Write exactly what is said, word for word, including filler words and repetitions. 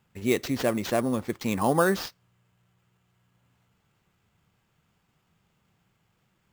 He hit two seventy-seven with fifteen homers.